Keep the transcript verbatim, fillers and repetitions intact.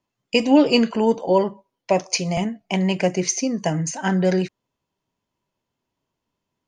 It will include all pertinent and negative symptoms under review.